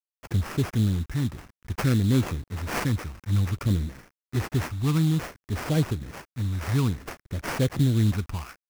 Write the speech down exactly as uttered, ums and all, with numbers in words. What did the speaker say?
consistently impending, determination is essential in overcoming them. It's this willingness, decisiveness, and resilience that sets Marines apart.